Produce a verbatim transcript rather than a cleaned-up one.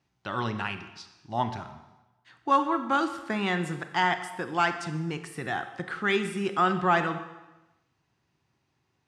The early nineties. Long time. Well, we're both fans of acts that like to mix it up. The crazy, unbridled...